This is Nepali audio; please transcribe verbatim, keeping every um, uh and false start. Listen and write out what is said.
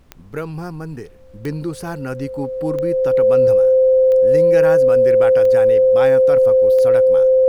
ब्रह्मा मन्दिर बिन्दुसार नदीको पूर्वी तटबन्धमा लिङ्गराज मन्दिरबाट जाने बायाँतर्फको सडकमा